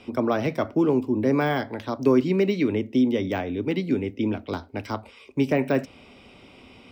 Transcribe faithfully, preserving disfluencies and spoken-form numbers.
กำไรให้กับผู้ลงทุนได้มากนะครับโดยที่ไม่ได้อยู่ในธีมใหญ่ๆหรือไม่ได้อยู่ในธีมหลักๆนะครับมีการกระ